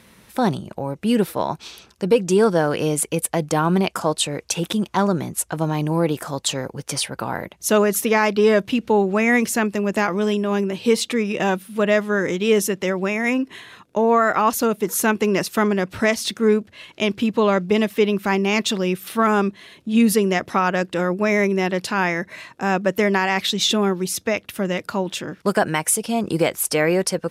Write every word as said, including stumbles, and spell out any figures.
funny, or beautiful. The big deal, though, is it's a dominant culture taking elements of a minority culture with disregard. So it's the idea of people wearing something without really knowing the history of whatever it is that they're wearing, or also if it's something that's from an oppressed group and people are benefiting financially from using that product or wearing that attire, uh, but they're not actually showing respect for that culture. Look up Mexican, you get stereotypical